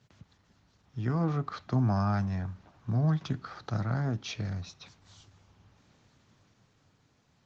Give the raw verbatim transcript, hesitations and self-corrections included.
ежик в тумане мультик вторая часть